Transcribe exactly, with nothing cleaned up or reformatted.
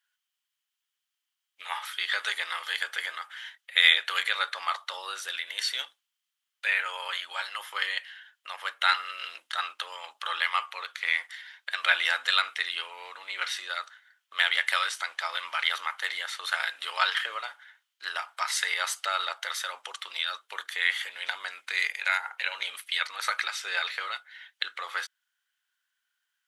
No, fíjate que no, fíjate que no. Eh, tuve que retomar todo desde el inicio, pero igual no fue, no fue tan tanto problema porque en realidad de la anterior universidad me había quedado estancado en varias materias. O sea, yo álgebra la pasé hasta la tercera oportunidad porque genuinamente era, era un infierno esa clase de álgebra. El profesor